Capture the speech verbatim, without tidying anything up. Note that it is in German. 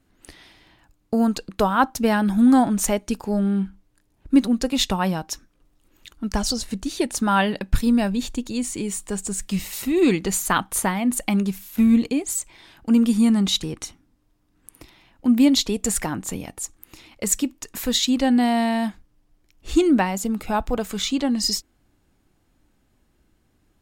Und dort werden Hunger und Sättigung mitunter gesteuert. Und das, was für dich jetzt mal primär wichtig ist, ist, dass das Gefühl des Sattseins ein Gefühl ist und im Gehirn entsteht. Und wie entsteht das Ganze jetzt? Es gibt verschiedene Hinweise im Körper oder verschiedene Systeme,